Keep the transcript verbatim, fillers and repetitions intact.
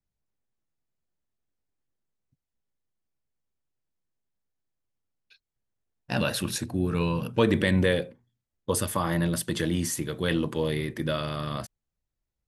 Eh vai sul sicuro, poi dipende cosa fai nella specialistica, quello poi ti dà